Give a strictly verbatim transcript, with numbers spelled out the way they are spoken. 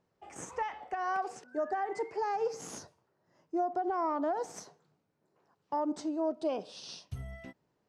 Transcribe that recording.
Next step, girls, you're going to place your bananas onto your dish.